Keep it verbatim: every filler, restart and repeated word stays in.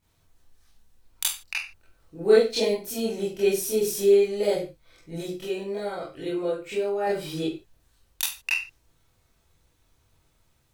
Wecɛnti like sesielɛ like nan le mɔcuɛ wa vie.